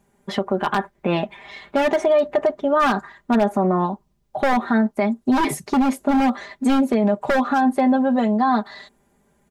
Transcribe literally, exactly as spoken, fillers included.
職があって、で、私が行った時は、まだその、後半戦、イエス・キリストの人生の後半戦の部分が、